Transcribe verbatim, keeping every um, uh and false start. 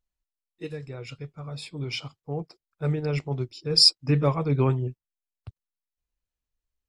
Élagage, réparation de charpente, aménagement de pièces, débarras de grenier.